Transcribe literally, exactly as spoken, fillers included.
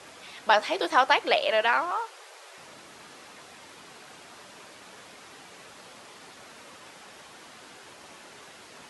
Bạn thấy tôi thao tác lẹ rồi đó.